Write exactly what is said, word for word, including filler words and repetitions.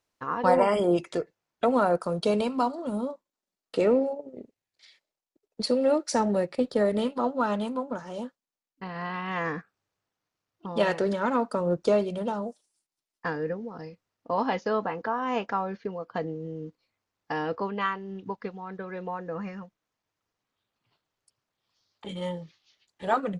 Đó, Ngoài đúng ra không? thì tụi đúng rồi, còn chơi ném bóng nữa, kiểu xuống nước xong rồi cái chơi ném bóng qua ném bóng lại á. À, Giờ ồ, tụi nhỏ đâu còn được chơi gì nữa đâu. ừ đúng rồi. Ủa hồi xưa bạn có hay coi phim hoạt hình ờ, Conan, Pokemon, Doraemon đồ hay không? À, hồi đó mình